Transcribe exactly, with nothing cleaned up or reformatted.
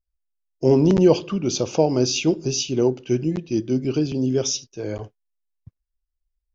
On ignore tout de sa formation et s'il a obtenu des degrés universitaires.